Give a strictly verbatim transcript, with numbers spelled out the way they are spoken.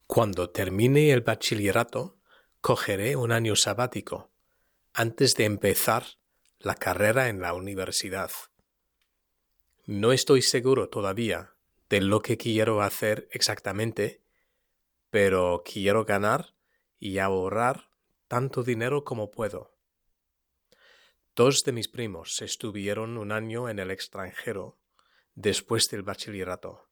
Cuando termine el bachillerato, cogeré un año sabático, antes de empezar la carrera en la universidad. No estoy seguro todavía de lo que quiero hacer exactamente, pero quiero ganar y ahorrar tanto dinero como puedo. Dos de mis primos estuvieron un año en el extranjero después del bachillerato.